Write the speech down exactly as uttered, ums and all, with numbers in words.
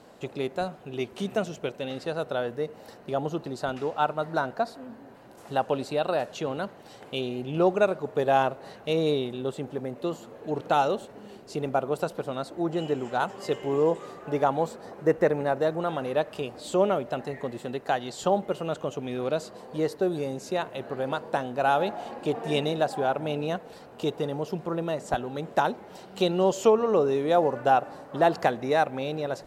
Bicicleta, le quitan sus pertenencias a través de, digamos, utilizando armas blancas. La policía reacciona, eh, logra recuperar eh, los implementos hurtados. Sin embargo, estas personas huyen del lugar. Se pudo, digamos, determinar de alguna manera que son habitantes en condición de calle, son personas consumidoras, y esto evidencia el problema tan grave que tiene la ciudad armenia, que tenemos un problema de salud mental que no solo lo debe abordar la alcaldía de Armenia, la